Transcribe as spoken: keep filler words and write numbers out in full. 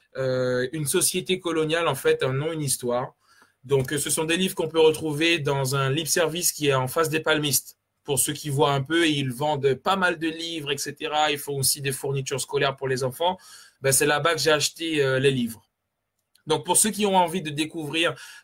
Euh, une société coloniale, en fait, un nom, une histoire. Donc, ce sont des livres qu'on peut retrouver dans un libre-service qui est en face des palmistes. Pour ceux qui voient un peu, ils vendent pas mal de livres, et cetera. Ils font aussi des fournitures scolaires pour les enfants. Ben, c'est là-bas que j'ai acheté euh, les livres. Donc, pour ceux qui ont envie de découvrir